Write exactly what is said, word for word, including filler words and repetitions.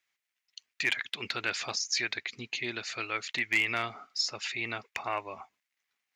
Direkt unter der Faszie der Kniekehle verläuft die Vena saphena-parva.